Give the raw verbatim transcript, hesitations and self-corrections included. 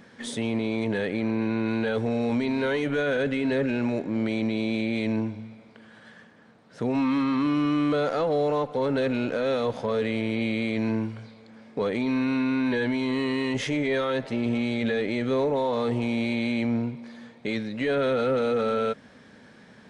محسنين إنه من عبادنا المؤمنين ثم أغرقنا الآخرين وإن من شيعته لإبراهيم إذ جاء